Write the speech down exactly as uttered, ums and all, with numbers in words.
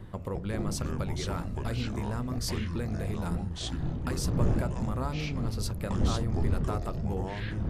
Ang problema sa kapaligiran ay hindi lamang simpleng dahilan, ay sapagkat maraming mga sasakyan tayong pinatatakbo